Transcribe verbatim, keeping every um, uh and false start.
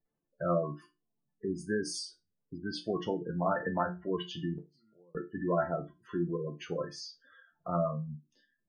of, is this, is this foretold? Am I, am I forced to do this? Or do I have free will of choice? Um,